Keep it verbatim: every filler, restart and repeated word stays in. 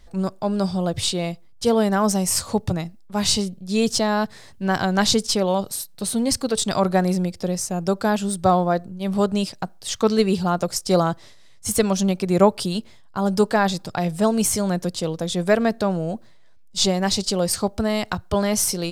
no, o mnoho lepšie. Telo je naozaj schopné. Vaše dieťa, na, naše telo, to sú neskutočné organizmy, ktoré sa dokážu zbavovať nevhodných a škodlivých látok z tela. Sice možno niekedy roky, ale dokáže to a je veľmi silné to telo. Takže verme tomu, že naše telo je schopné a plné sily